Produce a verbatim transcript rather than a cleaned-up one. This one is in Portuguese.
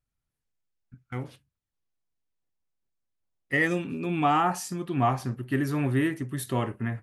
Então, é no, no máximo do máximo, porque eles vão ver, tipo, o histórico, né?